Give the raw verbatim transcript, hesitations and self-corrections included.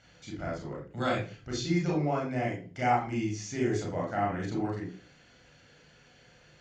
she passed away. Right. But, but she's the one that got me serious about comedy. I used to work at